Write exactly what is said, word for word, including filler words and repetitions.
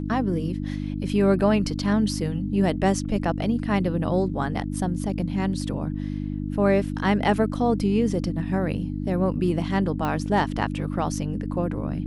I believe, if you are going to town soon, you had best pick up any kind of an old one at some second-hand store, for if I'm ever called to use it in a hurry, there won't be the handlebars left after crossing the corduroy.